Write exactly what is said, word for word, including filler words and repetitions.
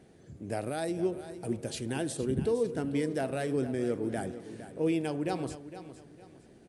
de arraigo habitacional sobre todo y también de arraigo del medio rural. Hoy inauguramos